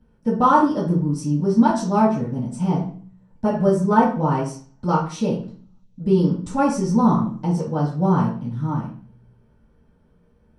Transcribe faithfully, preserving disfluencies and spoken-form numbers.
The body of the wuxi was much larger than its head, but was likewise block-shaped, being twice as long as it was wide and high.